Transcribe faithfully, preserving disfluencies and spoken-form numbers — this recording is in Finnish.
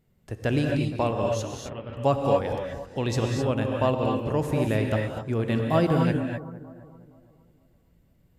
että Linkin palvelussa olevat vakoojat olisivat luoneet palvelun profiileita, joiden aidon